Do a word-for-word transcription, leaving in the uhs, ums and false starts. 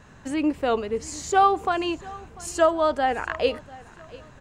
Amazing film. It is so funny, so well done. I